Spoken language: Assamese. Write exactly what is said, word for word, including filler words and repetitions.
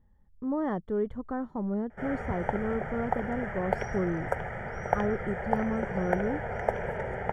মই আঁতৰি থকাৰ সময়ত মোৰ চাইকেলৰ ওপৰত এডাল গছ পৰিল আৰু এতিয়া মই ঘৰলৈ